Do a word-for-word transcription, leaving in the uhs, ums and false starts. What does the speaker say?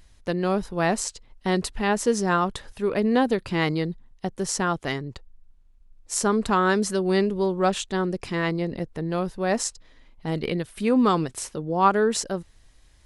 the northwest and passes out through another canyon at the south end. Sometimes the wind will rush down the canyon at the northwest, and in a few moments the waters of